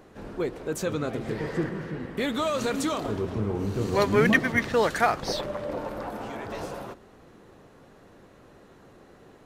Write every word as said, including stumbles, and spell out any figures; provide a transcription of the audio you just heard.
Wait, let's have another drink. Here goes, Artyom! Well, when did we refill our cups?